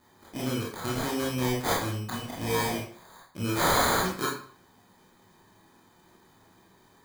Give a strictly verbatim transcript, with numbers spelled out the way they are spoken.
and the continental and B P A, and the